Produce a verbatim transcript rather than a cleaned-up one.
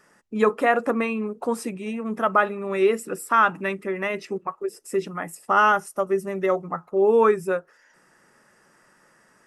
E eu quero também conseguir um trabalhinho extra, sabe, na internet, uma coisa que seja mais fácil, talvez vender alguma coisa.